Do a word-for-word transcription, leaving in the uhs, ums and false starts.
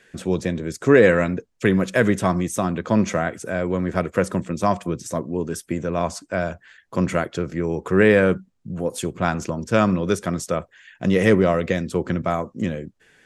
towards the end of his career. And pretty much every time he signed a contract, uh, when we've had a press conference afterwards, it's like, will this be the last uh, contract of your career? What's your plans long term and all this kind of stuff? And yet here we are again talking about, you know,